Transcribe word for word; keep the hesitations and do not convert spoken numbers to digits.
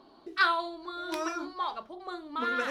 เอามึงมันเหมาะกับพวกมึงมาก